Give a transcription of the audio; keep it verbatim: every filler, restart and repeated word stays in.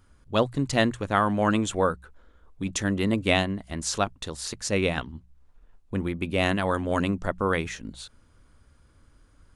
Well content with our morning's work, we turned in again and slept till six a m, when we began our morning preparations.